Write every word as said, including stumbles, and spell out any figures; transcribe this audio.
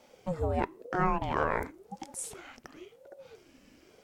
and who we already are. Exactly.